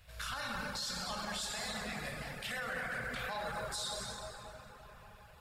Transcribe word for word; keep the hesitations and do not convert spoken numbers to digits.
kindness and understanding and caring and tolerance.